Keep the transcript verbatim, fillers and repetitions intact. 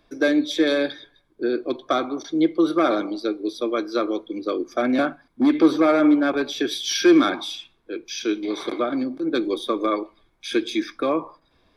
prezydencie odpadów nie pozwala mi zagłosować za wotum zaufania, nie pozwala mi nawet się wstrzymać przy głosowaniu. Będę głosował przeciwko.